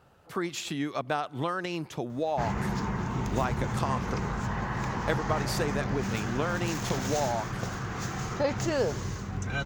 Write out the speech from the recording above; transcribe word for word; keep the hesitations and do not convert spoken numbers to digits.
preach to you about learning to walk like a conqueror. Everybody say that with me. Learning to walk. Who too?